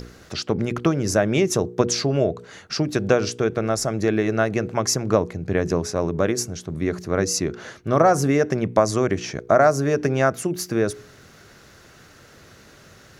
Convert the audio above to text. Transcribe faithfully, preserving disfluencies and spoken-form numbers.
чтобы никто не заметил под шумок. Шутят даже, что это на самом деле иноагент Максим Галкин переоделся Аллы Борисовны, чтобы въехать в Россию. Но разве это не позорище? А разве это не отсутствие...